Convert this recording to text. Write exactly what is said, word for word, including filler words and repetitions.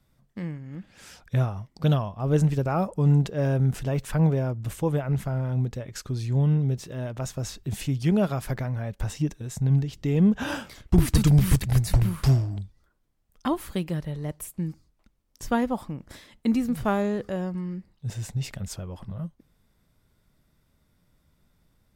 Mhm. Ja, genau. Aber wir sind wieder da und ähm, vielleicht fangen wir, bevor wir anfangen mit der Exkursion, mit äh, was, was in viel jüngerer Vergangenheit passiert ist, nämlich dem Aufreger der letzten zwei Wochen. In diesem Fall ähm, es ist nicht ganz zwei Wochen, oder?